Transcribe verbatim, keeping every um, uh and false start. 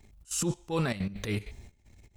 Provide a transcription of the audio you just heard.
supponente